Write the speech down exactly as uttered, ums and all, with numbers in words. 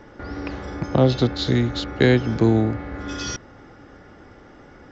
мазда ц икс пять бу